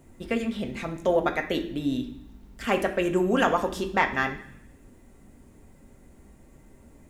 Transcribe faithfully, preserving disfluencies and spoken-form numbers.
นี่ก็ยังเห็นทำตัวปกติดีใครจะไปรู้หรอว่าเขาคิดแบบนั้น